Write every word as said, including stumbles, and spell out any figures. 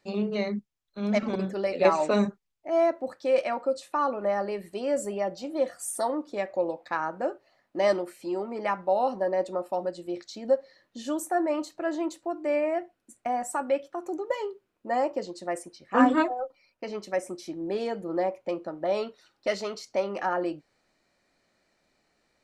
Sim, É uhum, muito legal. interessante. É, porque é o que eu te falo, né? A leveza e a diversão que é colocada, né, no filme, ele aborda, né, de uma forma divertida, justamente para a gente poder é, saber que tá tudo bem, né? Que a gente vai sentir raiva, Uhum, que a gente vai sentir medo, né? Que tem também, que a gente tem a alegria